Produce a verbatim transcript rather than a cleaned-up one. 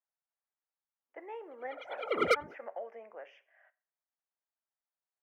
The name Linton comes from Old English,